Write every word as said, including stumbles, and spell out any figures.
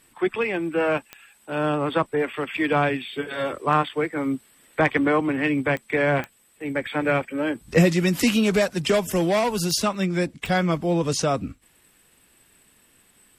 quickly, and uh, uh, I was up there for a few days uh, last week, and back in Melbourne, heading back uh, heading back Sunday afternoon. Had you been thinking about the job for a while? Was it something that came up all of a sudden?